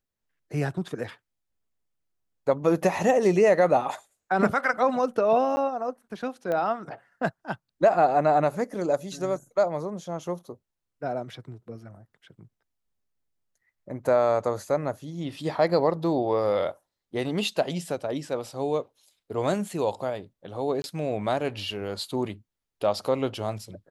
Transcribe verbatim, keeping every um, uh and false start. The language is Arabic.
هي هتموت في الاخر. طب بتحرق لي ليه يا جدع؟ انا فاكرك اول ما قلت اه انا قلت انت شفته يا عم. لا انا انا فاكر الافيش ده، بس لا ما اظنش انا شفته. لا لا مش هتموت، بهزر معاك، مش هتموت. انت طب استنى، في في حاجه برضو آه، يعني مش تعيسه تعيسه، بس هو رومانسي واقعي اللي هو اسمه مارج ستوري بتاع سكارلت جوهانسون.